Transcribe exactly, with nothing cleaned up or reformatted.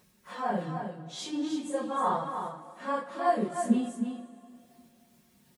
Home. She needs a bath. Her clothes need me.